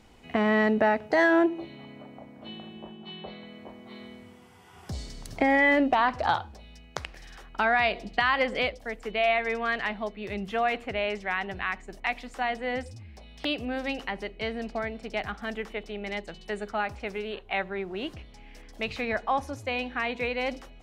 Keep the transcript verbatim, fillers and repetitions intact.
and back down, and back up. All right, that is it for today, everyone. I hope you enjoyed today's random acts of exercises. Keep moving, as it is important to get one hundred fifty minutes of physical activity every week. Make sure you're also staying hydrated.